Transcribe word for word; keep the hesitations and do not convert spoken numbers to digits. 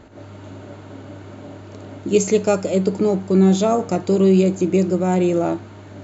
если как эту кнопку нажал которую я тебе говорила